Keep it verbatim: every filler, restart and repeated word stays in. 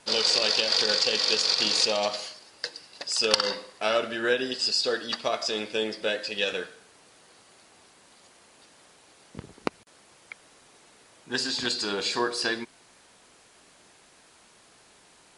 looks like after I take this piece off. So I ought to be ready to start epoxying things back together. This is just a short segment